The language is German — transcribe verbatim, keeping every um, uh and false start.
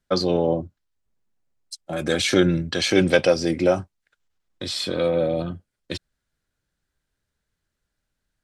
Also äh, der schön, der Schönwettersegler. Ich, äh,